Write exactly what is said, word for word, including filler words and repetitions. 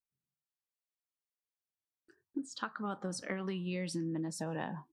Let's talk about those early years in Minnesota.